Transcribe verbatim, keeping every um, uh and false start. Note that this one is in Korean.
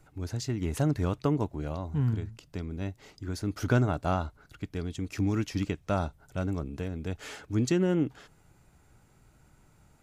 뭐 사실 예상되었던 거고요. 음. 그렇기 때문에 이것은 불가능하다. 그렇기 때문에 좀 규모를 줄이겠다라는 건데, 근데 문제는